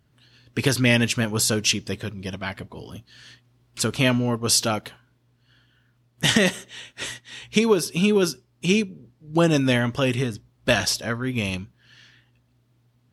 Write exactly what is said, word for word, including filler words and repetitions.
because management was so cheap they couldn't get a backup goalie. So Cam Ward was stuck. he was he was he went in there and played his best every game.